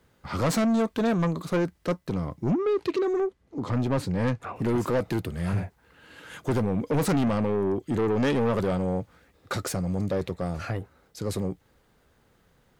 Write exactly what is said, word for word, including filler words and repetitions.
羽賀さんによってね漫画化されたっていうのは運命的なものを感じますね。いろいろ伺ってるとね、はい、これでもまさに今あのいろいろね世の中ではあの格差の問題とか、はい、それからその